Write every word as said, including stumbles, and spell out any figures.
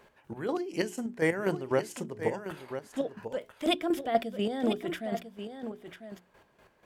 really isn't there in the rest of the book. Well, but then it comes back at the end with the trans.